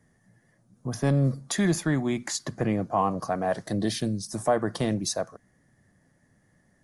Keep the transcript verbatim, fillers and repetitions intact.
Within two to three weeks, depending upon climatic conditions, the fiber can be separated.